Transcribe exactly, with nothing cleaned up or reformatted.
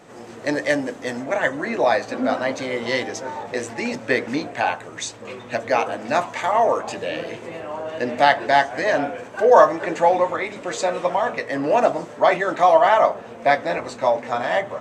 And, and, and what I realized in about nineteen eighty-eight is, is these big meat packers have got enough power today. In fact, back then, four of them controlled over eighty percent of the market. And one of them, right here in Colorado, back then it was called ConAgra.